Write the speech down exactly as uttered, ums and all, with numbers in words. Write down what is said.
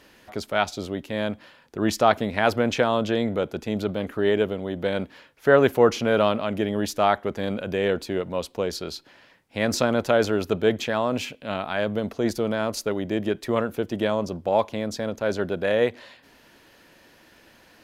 as fast as we can. The restocking has been challenging, but the teams have been creative, and we've been fairly fortunate on, on getting restocked within a day or two at most places. Hand sanitizer is the big challenge. Uh, I have been pleased to announce that we did get two hundred fifty gallons of bulk hand sanitizer today.